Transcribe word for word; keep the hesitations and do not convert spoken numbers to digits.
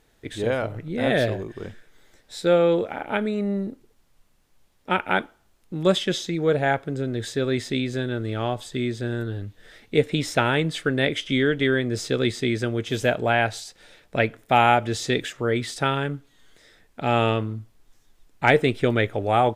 Yeah, yeah, absolutely. So I mean, I, I let's just see what happens in the silly season and the off season, and if he signs for next year during the silly season, which is that last like five to six race time, um, I think he'll make a wild